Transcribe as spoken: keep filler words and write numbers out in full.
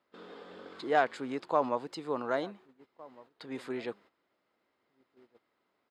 yacu yitwa Umubavu T V Online tubifurije